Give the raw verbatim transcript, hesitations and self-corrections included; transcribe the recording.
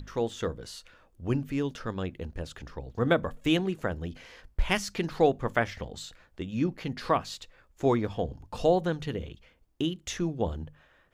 control service, Winfield Termite and Pest Control. Remember, family-friendly pest control professionals that you can trust for your home. Call them today, eight two one,